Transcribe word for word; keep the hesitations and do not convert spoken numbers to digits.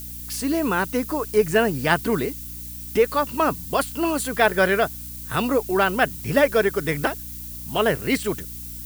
रक्सीले मातेको एकजना यात्रुले टेकअफमा बस्न अस्वीकार गरेर हाम्रो उडानमा ढिलाइ गरेको देख्दा मलाई रिस उठ्यो।